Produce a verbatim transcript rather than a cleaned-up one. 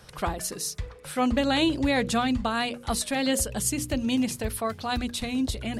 crisis. From Belém, we are joined by Australia's Assistant Minister for Climate Change and